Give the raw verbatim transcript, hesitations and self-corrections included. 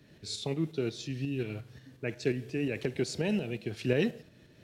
Sans doute suivi l'actualité il y a quelques semaines avec Philae.